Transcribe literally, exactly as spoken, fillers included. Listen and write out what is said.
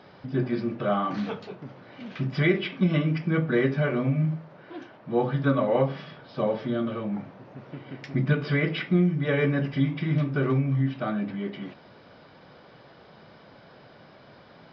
Hinter diesem Tram. Die Zwetschgen hängt nur blöd herum, wach ich dann auf, sauf ihren Rum. Mit der Zwetschgen wäre ich nicht glücklich und der Rum hilft auch nicht wirklich.